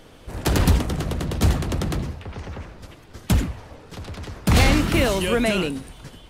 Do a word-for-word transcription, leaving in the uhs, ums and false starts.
Ten kills You're remaining. Done.